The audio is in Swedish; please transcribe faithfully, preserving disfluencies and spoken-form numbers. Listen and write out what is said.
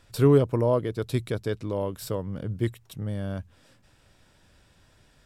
tror jag på laget. Jag tycker att det är ett lag som är byggt med